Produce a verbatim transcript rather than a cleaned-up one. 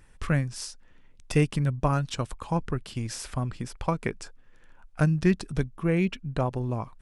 Prince, taking a bunch of copper keys from his pocket, undid the great double lock.